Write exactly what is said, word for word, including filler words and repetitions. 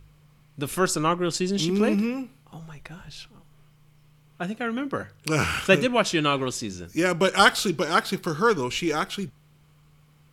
The first inaugural season she played? Mm-hmm. Oh, my gosh. I think I remember. I did watch the inaugural season. Yeah, but actually, but actually for her, though, she actually